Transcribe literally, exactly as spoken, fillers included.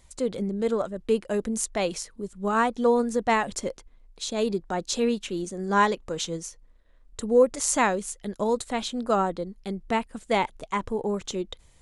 stood in the middle of a big open space with wide lawns about it, shaded by cherry trees and lilac bushes. Toward the south, an old-fashioned garden, and back of that the apple orchard.